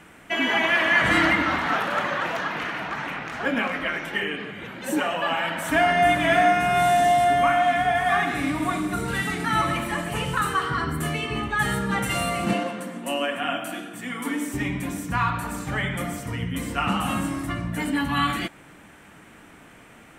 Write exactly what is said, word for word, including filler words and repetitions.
And now we got a kid, so I'm singing. Why you wake the baby? Oh, it's okay, Mama Hops. The baby loves what you're singing. All I have to do is sing to stop the string of sleepy sobs. Cause nobody